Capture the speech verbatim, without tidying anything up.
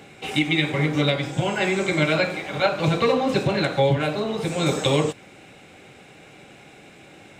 Y miren, por ejemplo, el avispón, a mí lo que me agrada, que, o sea, todo el mundo se pone la cobra, todo el mundo se pone doctor.